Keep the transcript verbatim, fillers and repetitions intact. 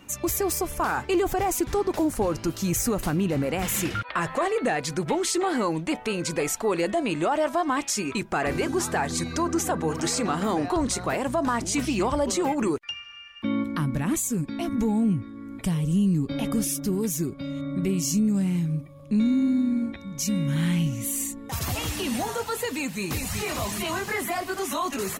O seu sofá, ele oferece todo o conforto que sua família merece? A qualidade do bom chimarrão depende da escolha da melhor erva mate. E para degustar de todo o sabor do chimarrão, conte com a erva mate Viola de Ouro. Abraço é bom, carinho é gostoso, beijinho é... hum... demais. Em que mundo você vive? Viva o seu e preserve dos outros.